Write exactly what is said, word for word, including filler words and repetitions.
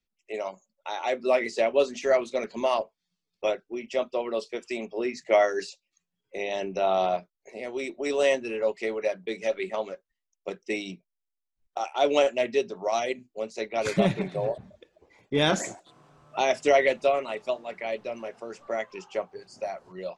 you know, I, I like I said, I wasn't sure I was going to come out, but we jumped over those fifteen police cars, and uh, yeah, we we landed it okay with that big heavy helmet. But the I, I went and I did the ride once they got it up and going. Yes. After I got done, I felt like I had done my first practice jump. It's that real.